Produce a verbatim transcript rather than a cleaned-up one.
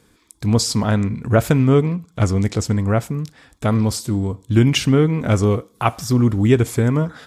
Du musst zum einen Refn mögen, also Nicolas Winding Refn, dann musst du Lynch mögen, also absolut weirde Filme,